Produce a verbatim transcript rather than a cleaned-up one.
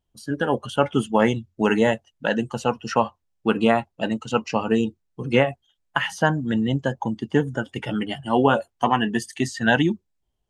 بس انت لو كسرته اسبوعين ورجعت، بعدين كسرته شهر ورجعت، بعدين كسرت شهرين ورجعت، احسن من ان انت كنت تفضل تكمل. يعني هو طبعا البيست كيس سيناريو